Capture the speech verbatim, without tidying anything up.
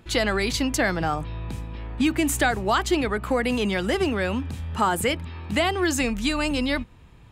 Generation Terminal. You can start watching a recording in your living room, pause it, then resume viewing in your